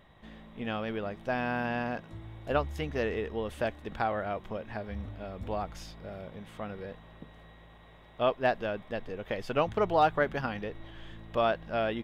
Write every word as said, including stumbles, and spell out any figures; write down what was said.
You know, maybe like that. I don't think that it will affect the power output having uh, blocks uh, in front of it. Oh, that did. That did. Okay, so don't put a block right behind it, but uh, you